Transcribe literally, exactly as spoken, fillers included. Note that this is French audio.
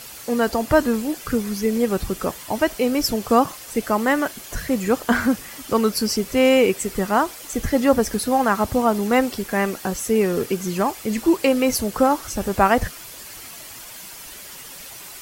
on n'attend pas de vous que vous aimiez votre corps. En fait, aimer son corps, c'est quand même très dur dans notre société, et cetera. C'est très dur parce que souvent on a un rapport à nous-mêmes qui est quand même assez euh, exigeant. Et du coup, aimer son corps, ça peut paraître